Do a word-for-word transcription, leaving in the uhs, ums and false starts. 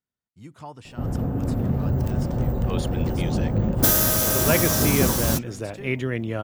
You call the shots on what's on desk. Postman's music. The legacy of them is that Adrian Young